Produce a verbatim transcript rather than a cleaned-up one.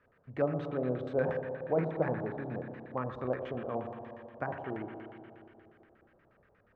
Gunslinger's uh, waistband, this, isn't it? My selection of battery